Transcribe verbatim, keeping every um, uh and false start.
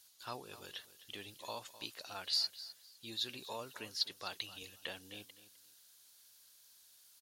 However, during off-peak hours, usually all trains departing here terminate